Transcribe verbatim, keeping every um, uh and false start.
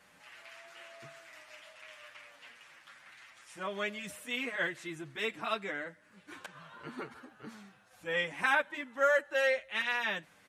So when you see her, she's a big hugger. Say, happy birthday, Anne.